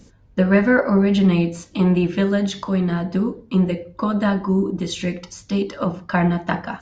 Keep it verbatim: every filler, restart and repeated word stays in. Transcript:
The river originates in the village Koinadu in the Kodagu district, state of Karnataka.